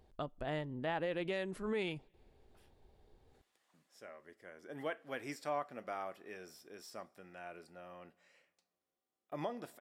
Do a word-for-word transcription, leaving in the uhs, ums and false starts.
Up and at it again for me. So, because, and what, what he's talking about is, is something that is known among the